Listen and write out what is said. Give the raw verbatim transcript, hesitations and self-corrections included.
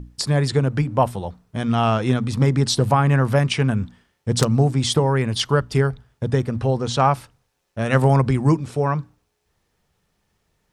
Cincinnati's going to beat Buffalo. And, uh, you know, maybe it's divine intervention and it's a movie story and it's script here that they can pull this off. And everyone will be rooting for them.